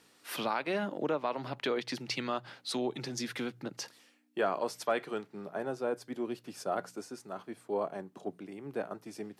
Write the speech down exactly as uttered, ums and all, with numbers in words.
Frage oder warum habt ihr euch diesem Thema so intensiv gewidmet? Ja, aus zwei Gründen. Einerseits, wie du richtig sagst, es ist nach wie vor ein Problem. Der Antisemitismus